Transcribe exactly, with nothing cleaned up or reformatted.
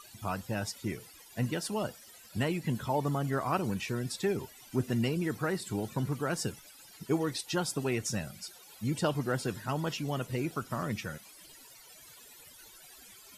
Podcast Q. And guess what? Now you can call them on your auto insurance too with the Name Your Price tool from Progressive. It works just the way it sounds. You tell Progressive how much you want to pay for car insurance.